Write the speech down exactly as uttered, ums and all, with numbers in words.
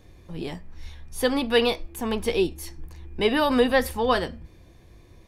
Oh yeah. Somebody bring it something to eat. Maybe we'll move us forward.